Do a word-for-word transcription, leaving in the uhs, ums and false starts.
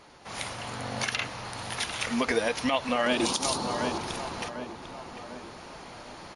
And look at that, it's melting already, it's melting already, it's melting already.